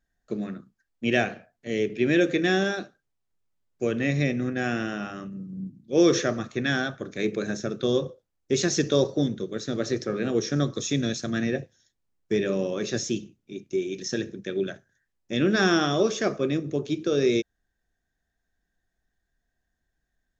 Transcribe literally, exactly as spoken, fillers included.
cómo no. Mirá, eh, primero que nada, pones en una mm, olla más que nada, porque ahí puedes hacer todo. Ella hace todo junto, por eso me parece extraordinario, porque yo no cocino de esa manera, pero ella sí, este, y le sale espectacular. En una olla pones un poquito de